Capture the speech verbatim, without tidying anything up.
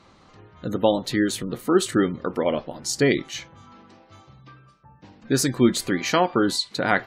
and the volunteers from the first room are brought up on stage. This includes three shoppers to act